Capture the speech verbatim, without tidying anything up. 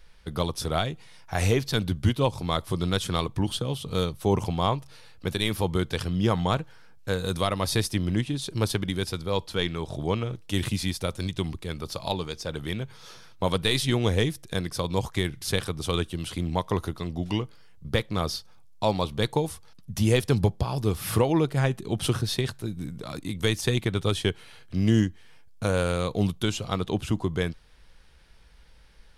Galatasaray. Hij heeft zijn debuut al gemaakt voor de nationale ploeg zelfs, uh, vorige maand. Met een invalbeurt tegen Myanmar. Uh, het waren maar zestien minuutjes, maar ze hebben die wedstrijd wel twee nul gewonnen. Kirgizië staat er niet onbekend dat ze alle wedstrijden winnen. Maar wat deze jongen heeft, en ik zal het nog een keer zeggen, zodat je misschien makkelijker kan googlen. Beknaz Almazbekov. Die heeft een bepaalde vrolijkheid op zijn gezicht. Ik weet zeker dat als je nu uh, ondertussen aan het opzoeken bent